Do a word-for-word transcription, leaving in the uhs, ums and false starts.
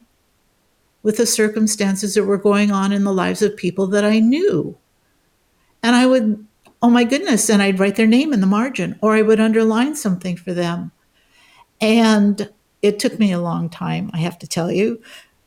with the circumstances that were going on in the lives of people that I knew. And I would, oh my goodness, and I'd write their name in the margin, or I would underline something for them. And it took me a long time, I have to tell you,